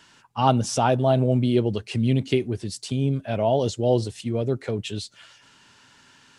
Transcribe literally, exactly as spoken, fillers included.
on the sideline, won't be able to communicate with his team at all, as well as a few other coaches.